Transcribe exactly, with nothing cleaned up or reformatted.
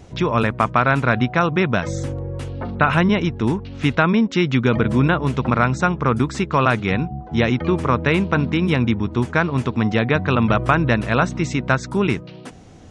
dipicu oleh paparan radikal bebas. Tak hanya itu, vitamin C juga berguna untuk merangsang produksi kolagen, yaitu protein penting yang dibutuhkan untuk menjaga kelembapan dan elastisitas kulit.